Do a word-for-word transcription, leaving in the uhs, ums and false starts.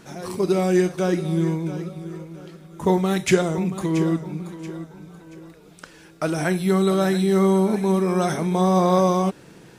خدای قیوم کمکم کن. الحی القیوم الرحمن